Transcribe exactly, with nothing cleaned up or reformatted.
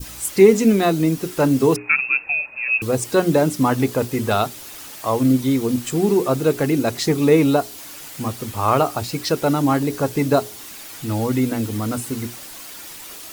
ಸ್ಟೇಜಿನ ಮೇಲೆ ನಿಂತು ತನ್ನ ದೋಸ್ತ ವೆಸ್ಟರ್ನ್ ಡ್ಯಾನ್ಸ್ ಮಾಡ್ಲಿಕ್ಕೆ ಹತ್ತಿದ್ದ. ಅವನಿಗೆ ಒಂಚೂರು ಅದರ ಕಡೆ ಲಕ್ಷ್ಯ ಇರಲೇ ಇಲ್ಲ ಮತ್ತು ಭಾಳ ಅಶಿಕ್ಷತನ ಮಾಡ್ಲಿಕ್ಕೆ ಹತ್ತಿದ್ದ. ನೋಡಿ ನಂಗೆ ಮನಸ್ಸಿಗೆ